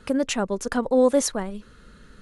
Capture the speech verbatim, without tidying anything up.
and the trouble to come all this way.